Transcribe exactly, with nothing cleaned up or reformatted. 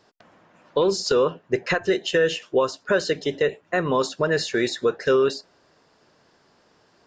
Also, the Catholic Church was persecuted and most monasteries were closed.